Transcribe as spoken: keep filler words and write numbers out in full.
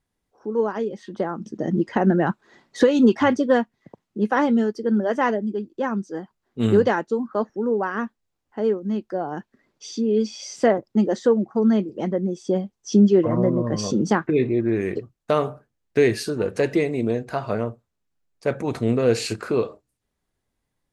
葫芦娃也是这样子的，你看到没有？所以你看这个，你发现没有？这个哪吒的那个样子，有点综合葫芦娃，嗯、还有那个西塞那个孙悟空那里面的那些京剧人的那个形象。哦、对对对，当对是的，在电影里面，他好像在不同的时刻。